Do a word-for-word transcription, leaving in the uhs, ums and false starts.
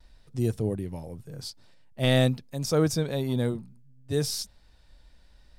the authority of all of this. And and so it's, a, you know, this